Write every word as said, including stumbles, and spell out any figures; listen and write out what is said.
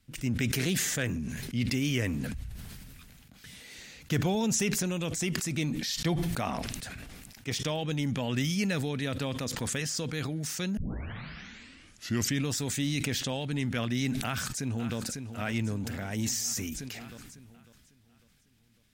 den Begriffen, Ideen. Geboren siebzehnhundertsiebzig in Stuttgart, gestorben in Berlin, er wurde ja dort als Professor berufen, für Philosophie, gestorben in Berlin achtzehnhunderteinunddreißig.